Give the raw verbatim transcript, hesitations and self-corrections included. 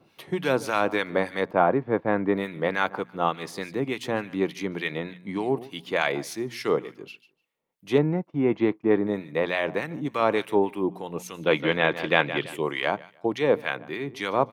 Hüdazade Mehmet Arif Efendi'nin Menakıb-namesinde geçen bir cimrinin yoğurt hikayesi şöyledir. Cennet yiyeceklerinin nelerden ibaret olduğu konusunda yöneltilen bir soruya, Hoca Efendi cevap